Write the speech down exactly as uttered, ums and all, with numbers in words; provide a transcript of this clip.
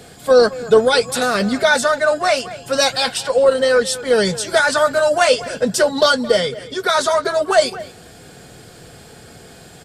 for the right time. You guys aren't going to wait for that extraordinary experience. You guys aren't going to wait until Monday. You guys aren't going to wait